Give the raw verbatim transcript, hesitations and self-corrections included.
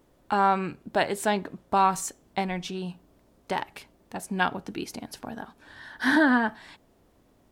Um, but it's like boss energy deck. That's not what the B stands for, though.